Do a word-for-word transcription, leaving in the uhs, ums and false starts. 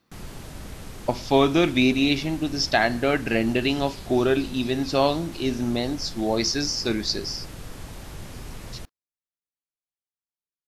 A further variation to the standard rendering of choral evensong is Men's Voices Services.